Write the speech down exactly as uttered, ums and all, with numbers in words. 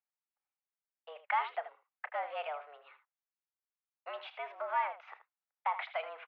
И каждому, кто верил в меня. Мечты сбываются, так что ни в